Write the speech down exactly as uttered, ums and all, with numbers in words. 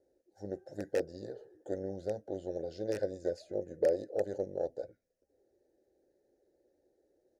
Vous ne pouvez pas dire que nous imposons la généralisation du bail environnemental.